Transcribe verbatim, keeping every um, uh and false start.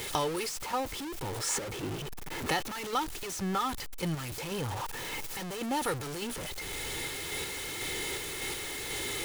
"Always tell people," said he, "that my luck is not in my tail, and they never believe it."